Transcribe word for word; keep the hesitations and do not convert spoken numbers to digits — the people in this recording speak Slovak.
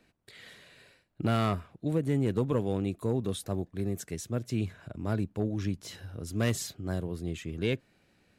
Na uvedenie dobrovoľníkov do stavu klinickej smrti mali použiť zmes najrôznejších liekov.